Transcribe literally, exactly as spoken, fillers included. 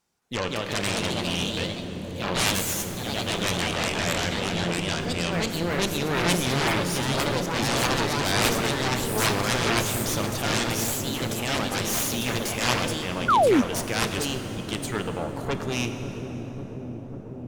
有有的对，有的有的对来来来来来来，when you were when you were when you were sometimes I see the talent, I see the talent, and like you know, this guy just he gets rid of the ball quickly.